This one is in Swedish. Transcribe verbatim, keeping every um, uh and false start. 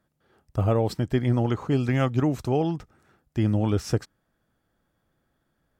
Det här avsnittet innehåller skildringar av grovt våld. Det innehåller sex